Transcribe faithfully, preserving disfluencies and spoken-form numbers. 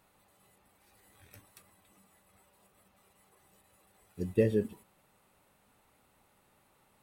The desert